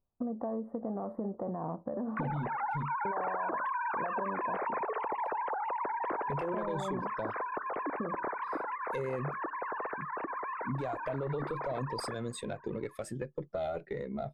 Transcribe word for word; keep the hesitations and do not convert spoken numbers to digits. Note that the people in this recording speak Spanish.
mitad dice que no siente nada, pero la, la técnica sí. Yo tengo una eh, consulta. Sí. Eh, ya, están los dos tostados, entonces me mencionaste uno que es fácil de exportar, que es más